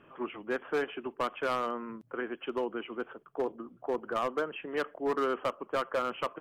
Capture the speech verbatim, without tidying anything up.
judece și după aceea în treizeci și două de județe cod, cod galben și miercuri s-ar putea ca în șapte